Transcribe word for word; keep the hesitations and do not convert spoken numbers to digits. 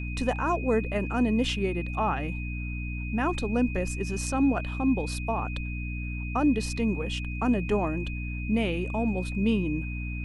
To the outward and uninitiated eye, Mount Olympus is a somewhat humble spot, undistinguished, unadorned, nay, almost mean.